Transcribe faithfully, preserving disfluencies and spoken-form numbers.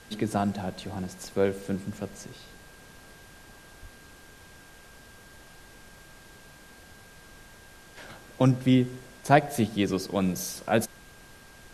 gesandt hat, Johannes zwölf, fünfundvierzig. Und wie zeigt sich Jesus uns als